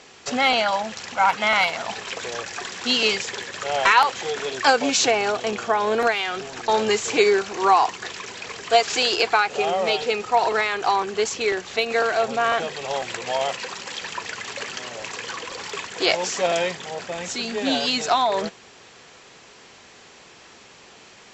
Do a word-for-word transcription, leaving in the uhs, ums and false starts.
Snail right now. Okay. He is right, out sure of his shell and crawling around on this here rock. Let's see if I can right. make him crawl around on this here finger of mine. Coming home tomorrow. Right. Yes. Okay. Well, thanks See, again. He is on